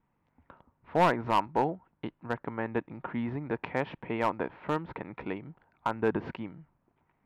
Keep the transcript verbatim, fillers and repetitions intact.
For example, it recommended increasing the cash payout that firms can claim under the scheme.